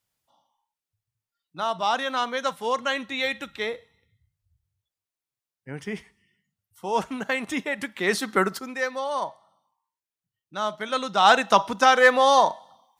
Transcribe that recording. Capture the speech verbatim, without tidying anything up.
నా భార్య నా మీద ఫోర్ నైంటీ ఎయిట్ కే ఏమిటి ఫోర్ నైంటీ ఎయిట్ కేసు పెడుతుందేమో, నా పిల్లలు దారి తప్పుతారేమో